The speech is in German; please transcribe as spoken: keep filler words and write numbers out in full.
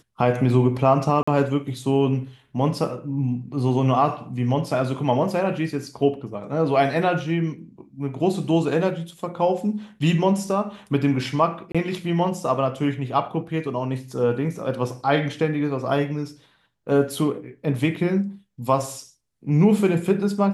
halt mir so geplant habe, halt wirklich so ein Monster, so, so eine Art wie Monster, also guck mal, Monster Energy ist jetzt grob gesagt, ne? So ein Energy, eine große Dose Energy zu verkaufen, wie Monster, mit dem Geschmack ähnlich wie Monster, aber natürlich nicht abkopiert und auch nichts äh, Dings, etwas Eigenständiges, was Eigenes äh, zu entwickeln, was nur für den Fitnessmarkt